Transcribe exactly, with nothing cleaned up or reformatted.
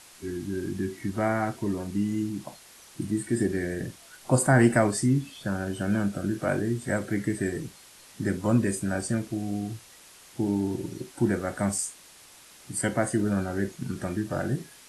de, de, de Cuba, Colombie. Ils disent que c'est des... Costa Rica aussi, j'en ai entendu parler. J'ai appris que c'est des bonnes destinations pour, pour, pour les vacances. Je ne sais pas si vous en avez entendu parler.